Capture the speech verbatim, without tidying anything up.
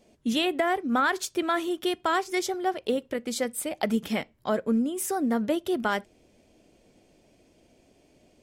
ये दर मार्च तिमाही के पाँच दशमलव एक प्रतिशत से अधिक है और उन्नीस सौ नब्बे के बाद